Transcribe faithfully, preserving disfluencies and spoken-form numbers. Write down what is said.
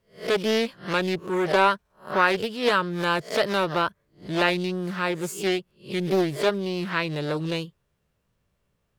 ꯇꯗꯤ ꯃꯅꯤꯄꯨꯔꯗ ꯈ꯭ꯋꯥꯏꯗꯒꯤ ꯌꯥꯝꯅ ꯆꯠꯅꯕ ꯂꯥꯏꯅꯤꯡ ꯍꯥꯏꯕꯁꯤ ꯍꯤꯟꯗꯨꯏꯖꯝꯅꯤ ꯍꯥꯏꯅ ꯂꯧꯅꯩ꯫